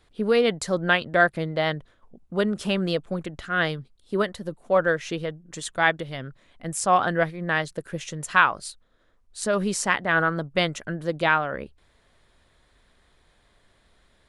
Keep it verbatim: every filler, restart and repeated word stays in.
He waited till night darkened, and, when came the appointed time, he went to the quarter she had described to him, and saw and recognized the Christian's house. So he sat down on the bench under the gallery.